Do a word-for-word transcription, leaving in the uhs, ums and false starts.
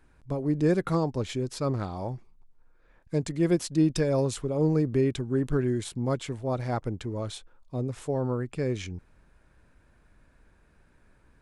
but we did accomplish it somehow, and to give its details would only be to reproduce much of what happened to us on the former occasion.